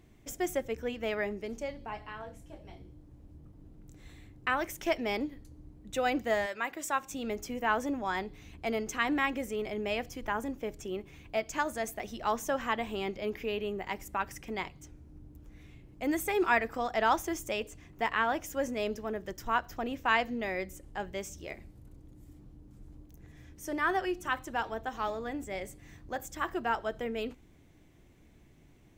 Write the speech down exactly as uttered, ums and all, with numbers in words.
Specifically, they were invented by Alex Kipman. Alex Kipman joined the Microsoft team in two thousand one, and in Time magazine in May of two thousand fifteen, it tells us that he also had a hand in creating the Xbox Kinect. In the same article, it also states that Alex was named one of the top twenty-five nerds of this year. So now that we've talked about what the HoloLens is, let's talk about what their main